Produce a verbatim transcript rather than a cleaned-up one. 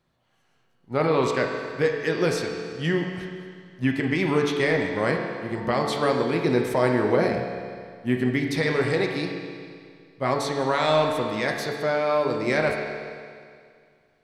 None of those guys. They, it, listen, you you can be Rich Gannon, right? You can bounce around the league and then find your way. You can be Taylor Heinicke, bouncing around from the X F L and the N F L.